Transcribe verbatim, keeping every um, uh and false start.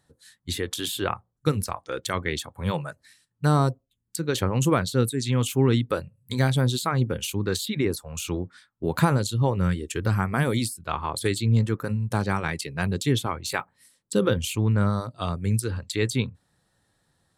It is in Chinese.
一些知识啊，更早的教给小朋友们。那这个小熊出版社最近又出了一本，应该算是上一本书的系列丛书，我看了之后呢，也觉得还蛮有意思的哈，所以今天就跟大家来简单的介绍一下。这本书呢，呃，名字很接近，